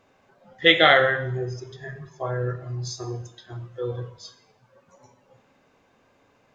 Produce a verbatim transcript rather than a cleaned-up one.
Pig iron has the tank fire on some of the town buildings.